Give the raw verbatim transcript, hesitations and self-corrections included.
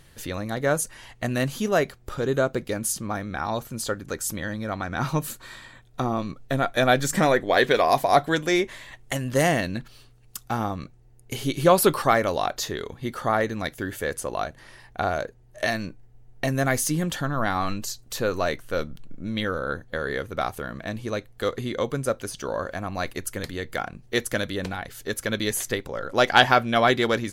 feeling, I guess. And then he like put it up against my mouth and started like smearing it on my mouth. Um, and I, and I just kind of like wipe it off awkwardly. And then, um, he, he also cried a lot too. He cried and like threw fits a lot. Uh, and, and then I see him turn around to like the mirror area of the bathroom, and he like go, he opens up this drawer, and I'm like, it's going to be a gun. It's going to be a knife. It's going to be a stapler. Like, I have no idea what he's